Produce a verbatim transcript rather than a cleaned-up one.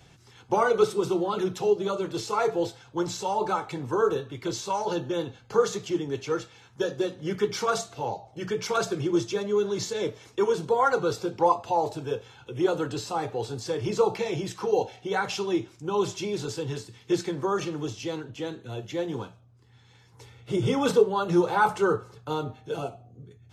Barnabas was the one who told the other disciples when Saul got converted, because Saul had been persecuting the church, that, that you could trust Paul. You could trust him. He was genuinely saved. It was Barnabas that brought Paul to the, the other disciples and said, he's okay, he's cool. He actually knows Jesus, and his, his conversion was gen, gen, uh, genuine. He, he was the one who, after um, uh,